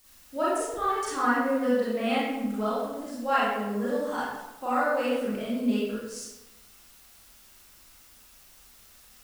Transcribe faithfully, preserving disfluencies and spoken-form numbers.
Once upon a time there lived a man who dwelt with his wife in a little hut, far away from any neighbors.